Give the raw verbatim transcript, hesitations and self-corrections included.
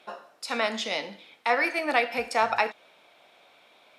to mention, everything that I picked up, I